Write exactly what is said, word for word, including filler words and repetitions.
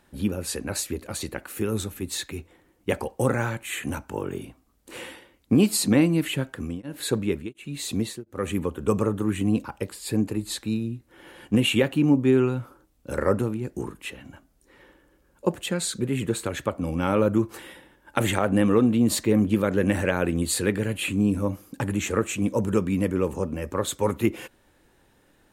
Díval se na svět asi tak filozoficky, jako oráč na poli. Nicméně však měl v sobě větší smysl pro život dobrodružný a excentrický, než jaký mu byl rodově určen. Občas, když dostal špatnou náladu a v žádném londýnském divadle nehráli nic legračního a když roční období nebylo vhodné pro sporty,